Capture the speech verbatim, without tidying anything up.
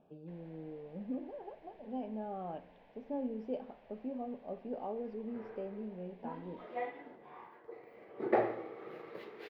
Ew. Right not. Just now you said a few a few hours only standing very tired.